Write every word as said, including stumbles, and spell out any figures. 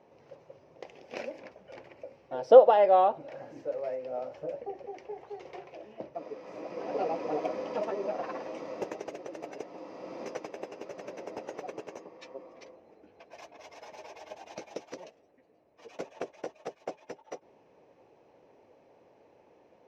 Masuk Pak Eko. Masuk Pak Eko.